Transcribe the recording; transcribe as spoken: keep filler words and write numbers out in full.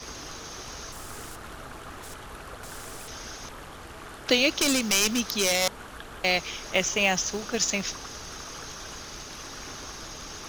Tem aquele meme que é, é, é sem açúcar, sem...